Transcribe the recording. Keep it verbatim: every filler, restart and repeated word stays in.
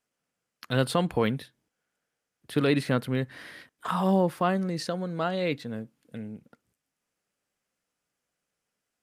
And at some point, two ladies came out to me. Oh, finally, someone my age, and I, and